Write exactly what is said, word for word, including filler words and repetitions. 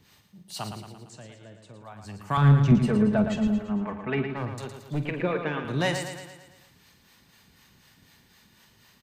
Some people would say it led to a rise in crime due to a reduction in the number of police. We can go down the list.